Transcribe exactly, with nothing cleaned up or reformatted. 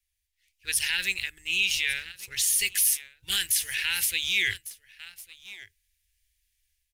He was having amnesia for six months, for half a year.